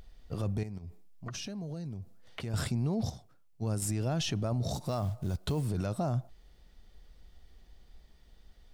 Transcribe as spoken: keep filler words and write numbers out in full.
רבנו, משה מורנו, כי החינוך הוא הזירה שבה מוכרע לטוב ולרע